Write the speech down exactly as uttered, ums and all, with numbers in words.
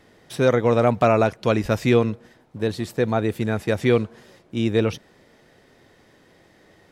Ustedes recordarán para la actualización del sistema de financiación y de los